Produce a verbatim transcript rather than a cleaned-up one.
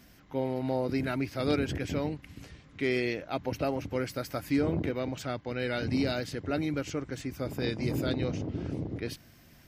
como dinamizadores que son, que apostamos por esta estación, que vamos a poner al día ese plan inversor que se hizo hace diez años, que es